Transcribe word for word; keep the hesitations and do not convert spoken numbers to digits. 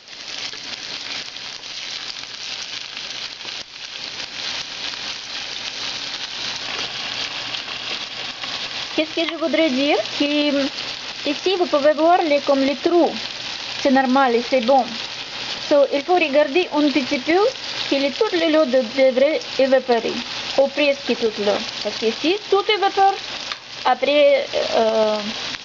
Qu'est-ce que je voudrais dire? Ici, vous pouvez voir les, comme les trous. C'est normal et c'est bon. So, il faut regarder un petit peu que toute l'eau devrait évaporer. Ou presque toute l'eau. Parce que si tout évapore, après... Euh,